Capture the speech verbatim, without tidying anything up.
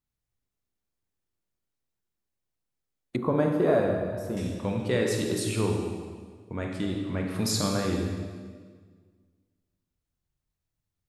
E como é que é? Assim, como que é esse, esse jogo? Como é que, como é que funciona ele?